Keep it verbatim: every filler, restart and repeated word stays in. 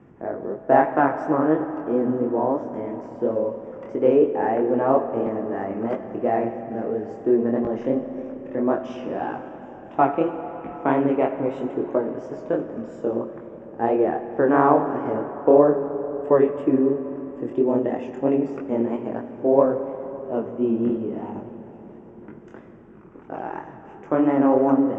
have a backpacks mounted in the walls, and so today I went out and I met the guy that was doing the demolition. After much uh, talking, finally got permission to acquire the system, and so I got, for now, I have four forty-two fifty-one dash twenties, and I have four of the uh, uh, twenty-nine oh one